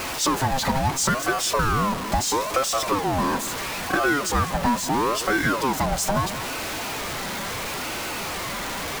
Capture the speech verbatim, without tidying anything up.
Something's going on, something's wrong. This is, this is good enough. Idiots are from the first, they eat the first.